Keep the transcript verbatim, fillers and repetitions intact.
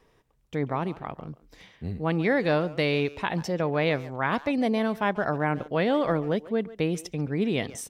Lewy body problem. Mm. One year ago, they patented a way of wrapping the nanofiber around oil or liquid-based ingredients.